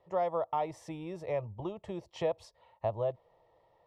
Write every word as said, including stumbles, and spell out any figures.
driver I Cs and Bluetooth chips have led